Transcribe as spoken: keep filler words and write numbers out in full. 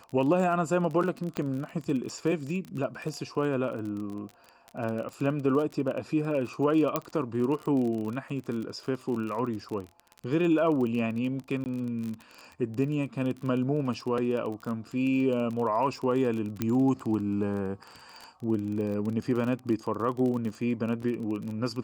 والله أنا زي ما باقول لك يمكن من ناحية الإسفاف دي لأ، باحس شوية لأ ال آآ أفلام دلوقتي بقى فيها شوية أكتر بيروحوا ناحية الإسفاف والعُري شوية، غير الأول يعني يمكن الدنيا كانت ملمومة شوية أو كان في مراعاة شوية للبيوت وال وال وإن في بنات بيتفرّجوا وإن في بنات بي والناس